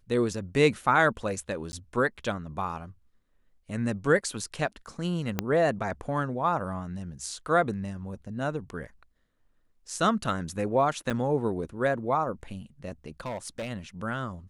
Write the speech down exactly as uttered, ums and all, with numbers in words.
There was a big fireplace that was bricked on the bottom, and the bricks was kept clean and red by pouring water on them and scrubbing them with another brick. Sometimes they washed them over with red water paint that they call Spanish brown.